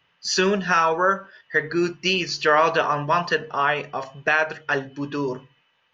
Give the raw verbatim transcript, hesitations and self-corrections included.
Soon, however, her good deeds draw the unwanted eye of Badr al-Budur.